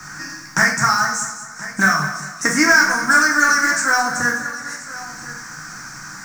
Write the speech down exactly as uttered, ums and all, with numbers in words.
Pay tithes? No. If you have a really, really rich relative